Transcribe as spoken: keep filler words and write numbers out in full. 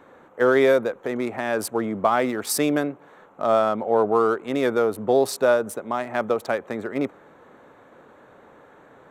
area that maybe has where you buy your semen, um, or where any of those bull studs that might have those type things, or any